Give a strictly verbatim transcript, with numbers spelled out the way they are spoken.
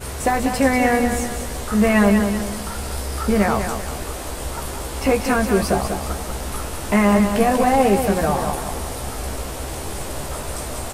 Sagittarians, then, you know, take time for yourself and get away from it all.